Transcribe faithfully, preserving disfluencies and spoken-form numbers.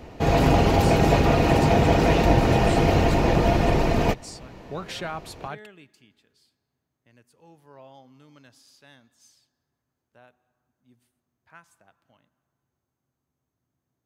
Workshops, podcasts. Clearly teaches, in its overall numinous sense, that you've passed that point.